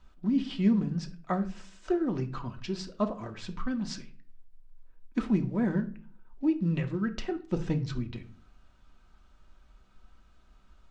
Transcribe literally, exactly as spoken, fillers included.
We humans are thoroughly conscious of our supremacy. If we weren't, we'd never attempt the things we do.